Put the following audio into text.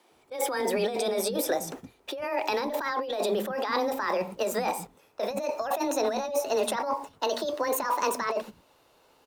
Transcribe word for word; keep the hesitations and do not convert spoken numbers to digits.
This one's religion is useless. Pure and undefiled religion before God and the Father is this: to visit orphans and widows in their trouble, and to keep oneself unspotted